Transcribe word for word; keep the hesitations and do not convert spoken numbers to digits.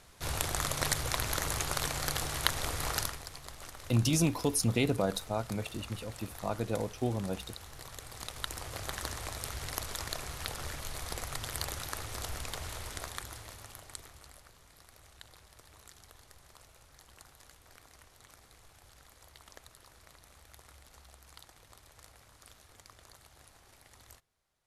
In diesem kurzen Redebeitrag möchte ich mich auf die Frage der Autorenrechte